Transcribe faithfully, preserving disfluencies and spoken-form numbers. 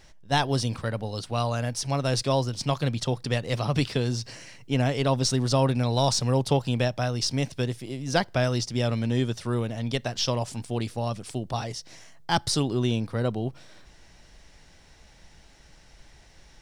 that was incredible as well. And it's one of those goals that's not going to be talked about ever because, you know, it obviously resulted in a loss, and we're all talking about Bailey Smith. But if, if Zach Bailey's to be able to manoeuvre through and, and get that shot off from forty-five at full pace, absolutely incredible.